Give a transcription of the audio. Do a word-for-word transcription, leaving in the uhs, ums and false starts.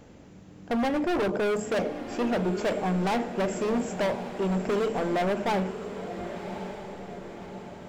A medical worker said she had to check on live vaccines stored in a clinic on level five.